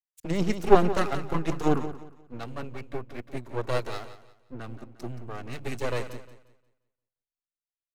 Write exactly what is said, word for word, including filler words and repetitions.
ಸ್ನೇಹಿತರು ಅಂತ ಅನ್ಕೊಂಡಿದ್ದವರು ನಮ್ಮನ್ ಬಿಟ್ಟು ಟ್ರಿಪ್ಪಿಗೆ ಹೋದಾಗ ನಮ್ಗೆ ತುಂಬಾನೇ ಬೇಜಾರಾಯ್ತು.